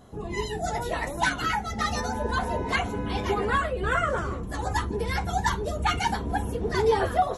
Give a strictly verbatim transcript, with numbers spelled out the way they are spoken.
我的天，下班了，大家都挺高兴，干啥呀？我哪里哪了？走走，你给咱走走，你就站这怎么不行呢？我就。